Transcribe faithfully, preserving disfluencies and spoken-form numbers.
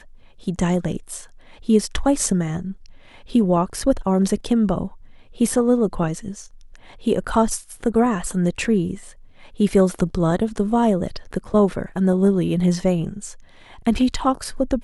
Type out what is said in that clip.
He dilates. He is twice a man. He walks with arms akimbo. He soliloquizes. He accosts the grass and the trees. He feels the blood of the violet, the clover, and the lily in his veins, and he talks with the